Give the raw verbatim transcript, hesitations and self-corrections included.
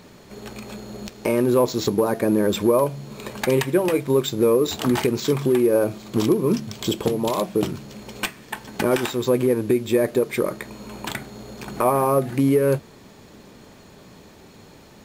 And there's also some black on there as well. And if you don't like the looks of those, you can simply uh, remove them, just pull them off, and now it just looks like you have a big jacked up truck. Uh, the uh,